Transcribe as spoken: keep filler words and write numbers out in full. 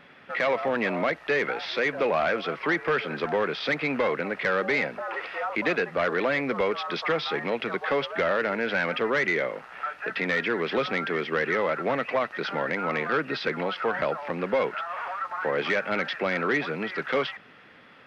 Californian Mike Davis saved the lives of three persons aboard a sinking boat in the Caribbean. He did it by relaying the boat's distress signal to the Coast Guard on his amateur radio. The teenager was listening to his radio at one o'clock this morning when he heard the signals for help from the boat. For as yet unexplained reasons, the Coast